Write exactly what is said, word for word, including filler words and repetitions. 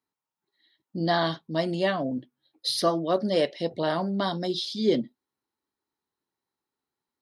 Na, mae'n iawn, sylwodd neb heblaw mam ei hun.